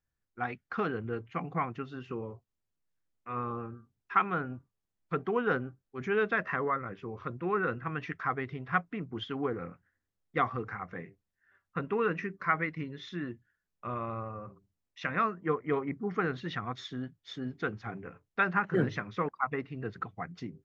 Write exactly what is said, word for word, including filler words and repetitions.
来客人的状况，就是说，呃，他们很多人，我觉得在台湾来说，很多人他们去咖啡厅，他并不是为了要喝咖啡，很多人去咖啡厅是呃想要有有一部分人是想要吃吃正餐的，但是他可能享受咖啡厅的这个环境，